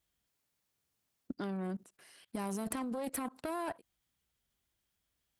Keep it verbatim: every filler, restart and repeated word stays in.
Evet. Ya, zaten bu etapta